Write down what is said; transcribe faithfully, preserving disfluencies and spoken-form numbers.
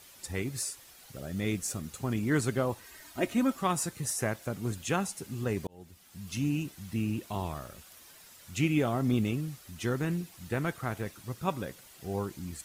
tapes that I made some twenty years ago, I came across a cassette that was just labeled G D R. G D R meaning German Democratic Republic, or East